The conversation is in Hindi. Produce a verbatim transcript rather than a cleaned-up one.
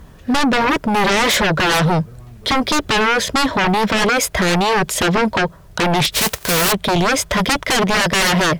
मैं बहुत निराश हो गया हूँ क्योंकि पड़ोस में होने वाले स्थानीय उत्सवों को अनिश्चित काल के लिए स्थगित कर दिया गया है।